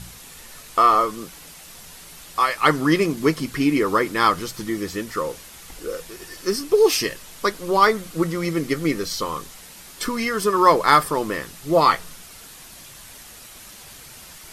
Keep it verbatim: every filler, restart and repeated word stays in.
Um, I, I'm reading Wikipedia right now just to do this intro. Uh, this is bullshit. Like, why would you even give me this song? Two years in a row, Afro Man. Why?